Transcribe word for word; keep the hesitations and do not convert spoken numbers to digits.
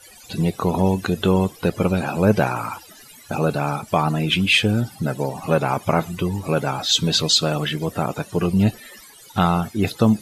někoho, kdo teprve hledá. Hledá Pána Ježíše, nebo hledá pravdu, hledá smysl svého života a tak podobně. A je v tom